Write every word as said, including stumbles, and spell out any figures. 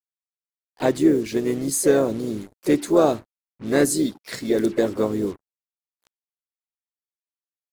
Adieu, je n'ai ni sœur, ni... Tais-toi, nazi, cria le père Goriot.